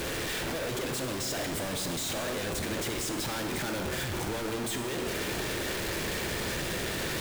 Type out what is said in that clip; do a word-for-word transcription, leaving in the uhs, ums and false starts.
But again, it's only the second varsity start, and it's going to take some time to kind of grow into it.